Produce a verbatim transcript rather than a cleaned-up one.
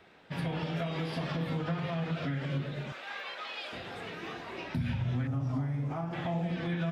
When I'm great, I'm home with